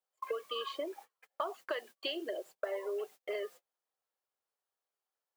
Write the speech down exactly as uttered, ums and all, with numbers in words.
Transportation of containers by road is